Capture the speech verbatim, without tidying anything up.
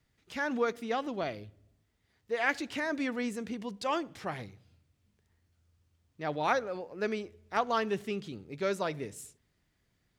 can work the other way. There actually can be a reason people don't pray. Now, why? Let me outline the thinking. It goes like this.